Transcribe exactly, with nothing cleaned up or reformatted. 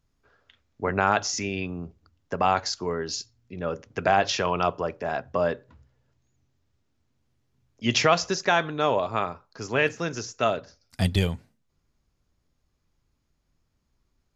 we're not seeing the box scores, you know, the bat showing up like that. But you trust this guy Manoah, huh? Because Lance Lynn's a stud. I do.